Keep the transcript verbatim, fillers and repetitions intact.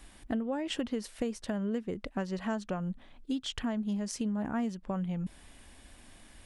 And why should his face turn livid, as it has done, each time he has seen my eyes upon him?